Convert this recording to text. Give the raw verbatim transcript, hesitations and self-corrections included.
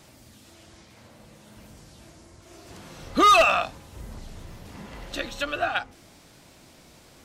Huh! Take some of that!